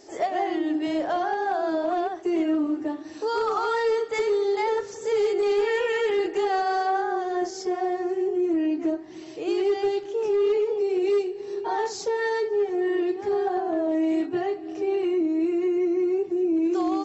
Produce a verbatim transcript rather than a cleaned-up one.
قلبي اه توجع وقلت لنفسي نرجع عشان يرجع يبكيني عشان يرجع يبكيني.